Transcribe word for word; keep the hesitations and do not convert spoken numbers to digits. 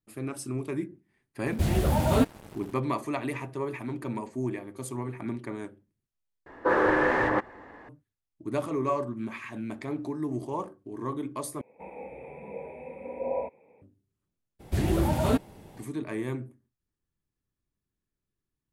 في نفس الموتة دي، فاهم؟ والباب مقفول عليه، حتى باب الحمام كان مقفول، يعني كسروا باب الحمام كمان. ودخلوا لقوا المح- المكان كله بخار، والراجل اصلا تفوت الايام.